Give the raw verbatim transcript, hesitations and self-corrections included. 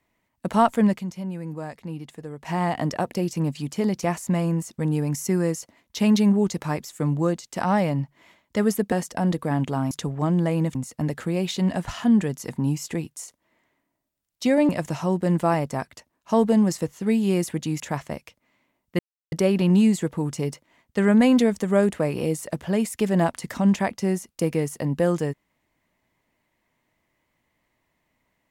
Apart from the continuing work needed for the repair and updating of utility gas mains, renewing sewers, changing water pipes from wood to iron, there was the burst underground lines to one lane of and the creation of hundreds of new streets. During of the Holborn Viaduct, Holborn was for three years reduced traffic. The Daily News reported, the remainder of the roadway is a place given up to contractors, diggers and builders.